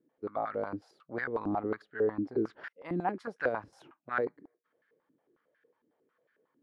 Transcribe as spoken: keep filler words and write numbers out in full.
about us. We have a lot of experiences, and not just us. Like